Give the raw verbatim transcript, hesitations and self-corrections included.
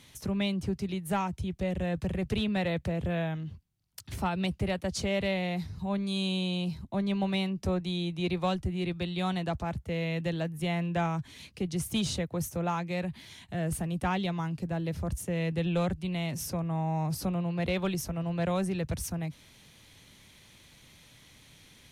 strumenti utilizzati per, per reprimere, per fa mettere a tacere ogni, ogni momento di, di rivolta e di ribellione da parte dell'azienda che gestisce questo lager eh, Sanitalia, ma anche dalle forze dell'ordine. Sono, sono numerevoli, sono numerosi le persone